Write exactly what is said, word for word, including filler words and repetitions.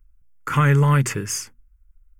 Chylitis.